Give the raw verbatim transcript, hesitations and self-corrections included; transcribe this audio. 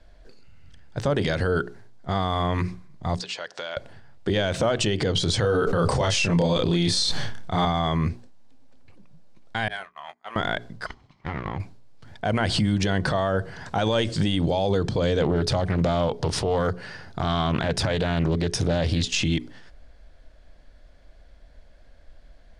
I thought he got hurt. Um, I'll have to check that. But yeah, I thought Jacobs was hurt or questionable at least. Um, I, I don't know. I'm not. I don't know. I'm not huge on Carr. I liked the Waller play that we were talking about before um, at tight end. We'll get to that. He's cheap.